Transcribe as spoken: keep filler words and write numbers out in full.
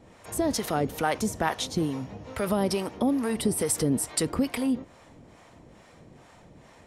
Certified Flight Dispatch Team, providing en route assistance to quickly